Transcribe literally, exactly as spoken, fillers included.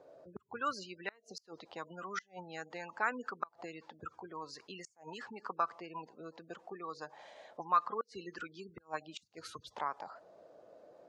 Туберкулезом является все-таки обнаружение ДНК микобактерий туберкулеза или самих микобактерий туберкулеза в мокроте или других биологических субстратах.